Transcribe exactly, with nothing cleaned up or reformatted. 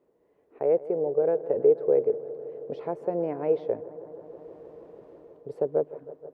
حياتي مجرد تأدية واجب، مش حاسة إني عايشة بسببها.